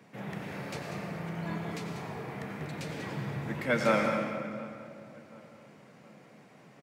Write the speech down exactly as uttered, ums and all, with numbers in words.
Because I'm